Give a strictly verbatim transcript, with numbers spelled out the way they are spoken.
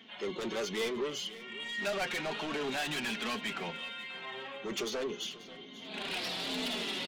¿Te encuentras bien, Gus? Nada que no cure un año en el trópico. Muchos años.